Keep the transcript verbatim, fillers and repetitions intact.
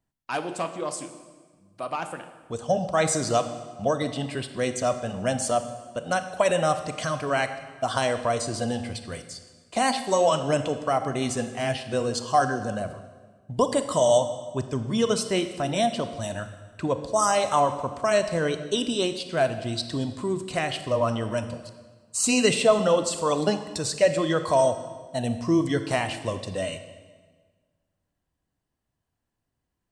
I will talk to you all soon. Bye-bye for now. With home prices up, mortgage interest rates up, and rents up, but not quite enough to counteract the higher prices and interest rates, cash flow on rental properties in Asheville is harder than ever. Book a call with the Real Estate Financial Planner to apply our proprietary eighty-eight strategies to improve cash flow on your rentals. See the show notes for a link to schedule your call and improve your cash flow today.